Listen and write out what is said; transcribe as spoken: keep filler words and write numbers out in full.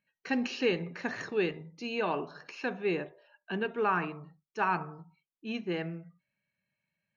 Cynllun, cychwyn, diolch, llyfr, yn y blaen, dan, i ddim.